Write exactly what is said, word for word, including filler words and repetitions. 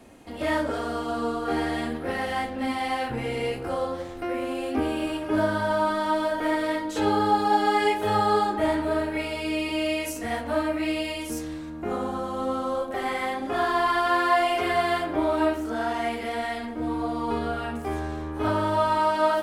Yellow and red marigold, bringing love and joyful memories, memories, hope and light and warmth, light and warmth.